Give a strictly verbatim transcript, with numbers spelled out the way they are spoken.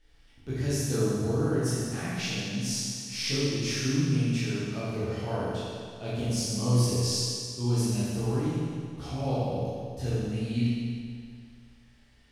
because their words and actions showed the true nature of their heart against Moses, who was an authority called to lead